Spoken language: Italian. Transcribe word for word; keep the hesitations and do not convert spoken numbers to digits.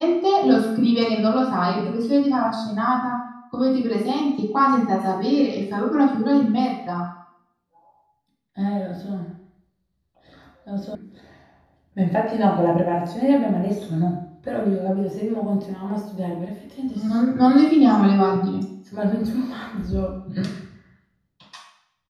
Lo scrive che non lo sai, il professore ti fa la scenata, come ti presenti qua senza sapere e fai proprio la figura di merda. Eh, lo so. Lo so. Ma infatti no, con la preparazione che abbiamo adesso no. Però vi ho capito, se mo continuiamo a studiare, per effettivamente sì. Non, non le finiamo le pagine. Siamo al ventuno maggio.